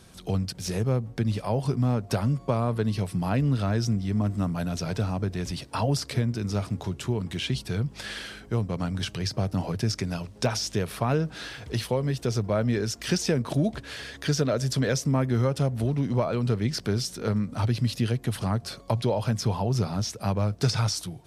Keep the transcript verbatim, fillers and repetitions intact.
Und selber bin ich auch immer dankbar, wenn ich auf meinen Reisen jemanden an meiner Seite habe, der sich auskennt in Sachen Kultur und Geschichte. Ja, und bei meinem Gesprächspartner heute ist genau das der Fall. Ich freue mich, dass er bei mir ist. Christian Krug. Christian, als ich zum ersten Mal gehört habe, wo du überall unterwegs bist, ähm, habe ich mich direkt gefragt, ob du auch ein Zuhause hast. Aber das hast du.